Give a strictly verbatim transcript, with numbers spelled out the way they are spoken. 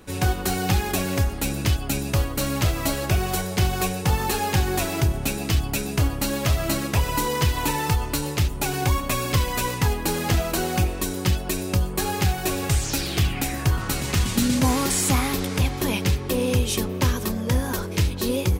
Mon sac est prêt et je pars dans l'heure. J'ai